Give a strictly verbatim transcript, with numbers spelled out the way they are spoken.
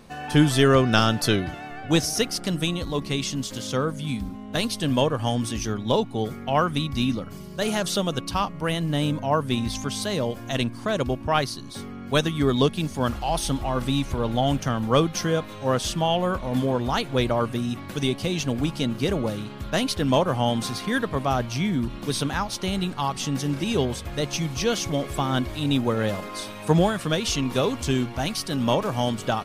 two zero nine two. With six convenient locations to serve you, Bankston Motorhomes is your local R V dealer. They have some of the top brand name R Vs for sale at incredible prices. Whether you are looking for an awesome R V for a long-term road trip or a smaller or more lightweight R V for the occasional weekend getaway, Bankston Motorhomes is here to provide you with some outstanding options and deals that you just won't find anywhere else. For more information, go to bankston motorhomes dot